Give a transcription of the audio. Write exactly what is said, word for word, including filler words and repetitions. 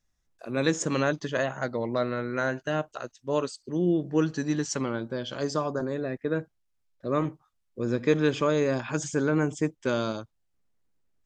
انا لسه ما نقلتش اي حاجه والله. انا اللي نقلتها بتاعت باور سكرو بولت دي لسه ما نقلتهاش، عايز اقعد انقلها كده. تمام. واذاكر لي شويه، حاسس ان انا نسيت